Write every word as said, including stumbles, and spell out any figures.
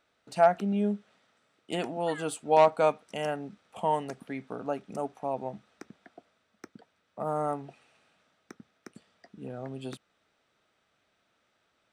attacking you, it will just walk up and pawn the creeper, like no problem. Um, yeah, let me just